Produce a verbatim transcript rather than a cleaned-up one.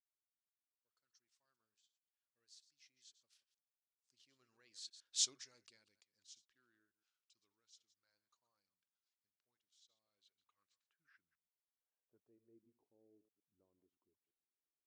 country farmers are a species of the human race so gigantic and superior to the rest of mankind in point of size and constitution that they may be called nondescript.